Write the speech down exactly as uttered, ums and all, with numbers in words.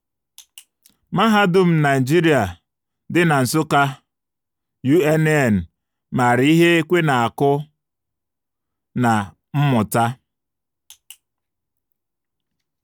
Mahadum Naịjirịa dị na Nsụka U N N maara ihe ekwe na-akụ na mmụta.